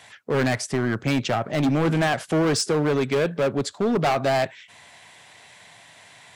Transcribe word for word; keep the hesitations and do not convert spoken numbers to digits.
or an exterior paint job. Any more than that, four is still really good. But what's cool about that